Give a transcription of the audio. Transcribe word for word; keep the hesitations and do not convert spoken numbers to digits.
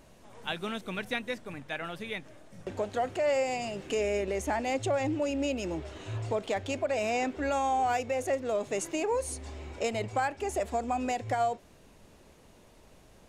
Algunos comerciantes comentaron lo siguiente. El control que, que les han hecho es muy mínimo, porque aquí, por ejemplo, hay veces los festivos, en el parque se forma un mercado.